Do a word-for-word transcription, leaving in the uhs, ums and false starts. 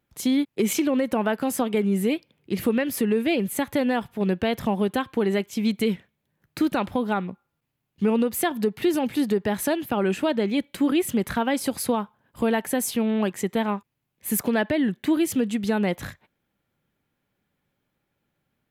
Et si l'on est en vacances organisées, il faut même se lever à une certaine heure pour ne pas être en retard pour les activités. Tout un programme. Mais on observe de plus en plus de personnes faire le choix d'allier tourisme et travail sur soi, relaxation, et cetera. C'est ce qu'on appelle le tourisme du bien-être.